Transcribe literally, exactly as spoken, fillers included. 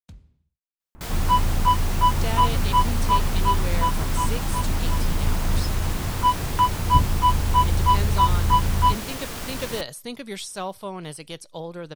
Data, it can take anywhere from six to eighteen hours. It depends on, and think of, think of this, think of your cell phone as it gets older, the